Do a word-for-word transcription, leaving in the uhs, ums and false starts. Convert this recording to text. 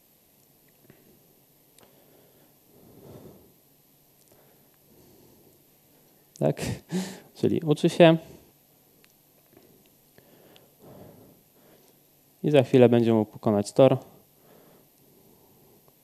Tak, czyli uczy się i za chwilę będzie mógł pokonać tor.